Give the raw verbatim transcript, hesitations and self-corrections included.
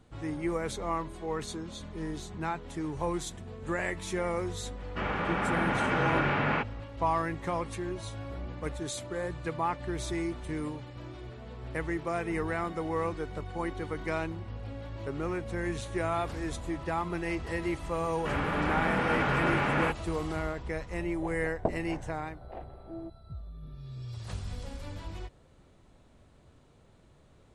The U S Armed Forces is not to host drag shows, to transform foreign cultures, but to spread democracy to everybody around the world at the point of a gun. The military's job is to dominate any foe and annihilate any threat to America anywhere, anytime.